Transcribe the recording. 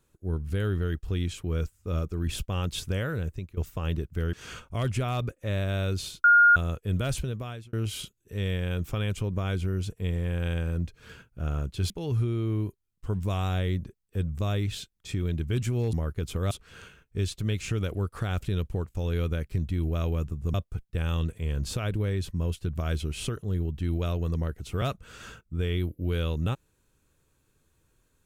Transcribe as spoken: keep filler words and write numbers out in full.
we're very, very pleased with uh, the response there, and I think you'll find it very. Our job as uh, investment advisors and financial advisors and uh, just people who provide advice to individual markets or us is to make sure that we're crafting a portfolio that can do well, whether the up, down, and sideways. Most advisors certainly will do well when the markets are up. They will not